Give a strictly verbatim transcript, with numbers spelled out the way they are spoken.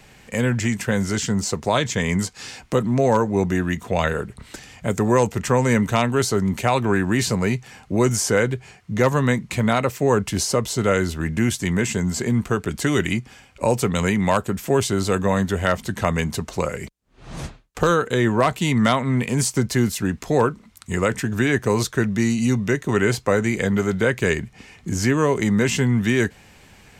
energy transition supply chains, but more will be required. At the World Petroleum Congress in Calgary recently, Woods said government cannot afford to subsidize reduced emissions in perpetuity. Ultimately, market forces are going to have to come into play. Per a Rocky Mountain Institute's report, electric vehicles could be ubiquitous by the end of the decade. Zero-emission vehicles